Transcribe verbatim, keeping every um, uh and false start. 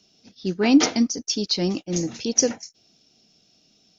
He went into teaching in the Peterborough